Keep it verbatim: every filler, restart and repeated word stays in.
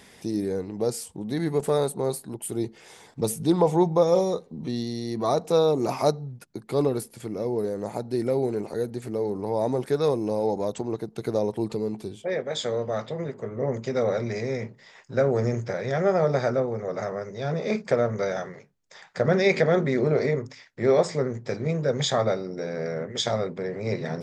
كتير يعني. بس ودي بيبقى فيها اسمها لوكسوري. بس دي المفروض بقى بيبعتها لحد كولرست في الاول، يعني حد يلون الحاجات دي في الاول، اللي هو عمل كده ولا هو بعتهم لك انت كده على طول تمنتج؟ ايه يا باشا، هو بعتهم لي كلهم كده وقال لي ايه، لون انت. يعني انا ولا هلون ولا همن، يعني ايه الكلام ده يا عمي؟ كمان ايه، كمان بيقولوا ايه، بيقولوا اصلا التلوين ده مش على ال- مش على البريمير يعني.